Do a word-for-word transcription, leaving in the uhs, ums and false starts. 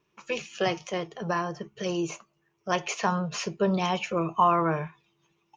reflected about the place like some supernatural aura.